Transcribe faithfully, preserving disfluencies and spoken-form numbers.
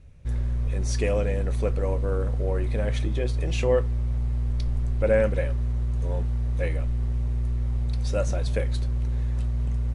and scale it in or flip it over, or you can actually just, in short, ba-dam, ba-dam. Well, there you go. So that side's fixed.